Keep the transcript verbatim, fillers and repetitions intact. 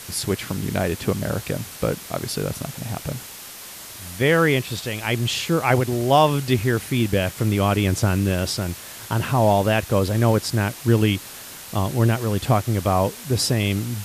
switch from United to American, but obviously that's not going to happen. Very interesting. I'm sure I would love to hear feedback from the audience on this and on how all that goes. I know it's not really, uh, we're not really talking about the same